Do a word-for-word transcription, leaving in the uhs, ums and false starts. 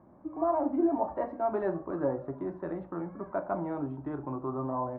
E que maravilha, amortece que é uma beleza. Pois é, isso aqui é excelente pra mim pra eu ficar caminhando o dia inteiro quando eu tô dando aula.